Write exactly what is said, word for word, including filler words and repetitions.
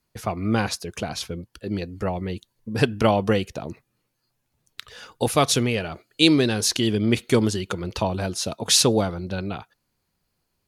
fan masterclass för, med ett bra, make, ett bra breakdown. Och för att summera, Imminence skriver mycket om musik och mental hälsa, och så även denna.